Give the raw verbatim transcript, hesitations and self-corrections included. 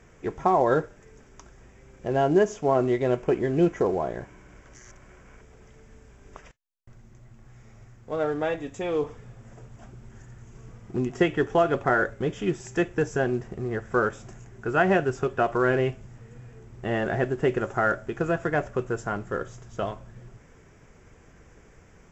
your power, and on this one you're going to put your neutral wire. I want to remind you too, when you take your plug apart, make sure you stick this end in here first, because I had this hooked up already and I had to take it apart because I forgot to put this on first. So